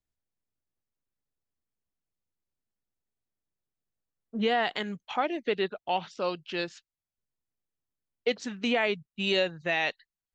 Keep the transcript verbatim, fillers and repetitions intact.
Yeah, and part of it is also just it's the idea that